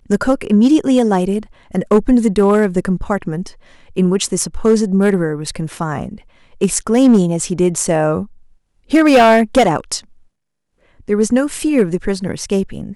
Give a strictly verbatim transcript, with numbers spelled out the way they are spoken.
The cook immediately alighted and opened the door of the compartment in which the supposed murderer was confined, exclaiming as he did so, "Here we are, get out!" There was no fear of the prisoner escaping,